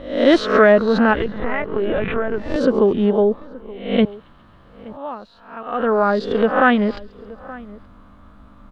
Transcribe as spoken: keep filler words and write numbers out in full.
This dread was not exactly a dread of physical evil, and it was otherwise to define it.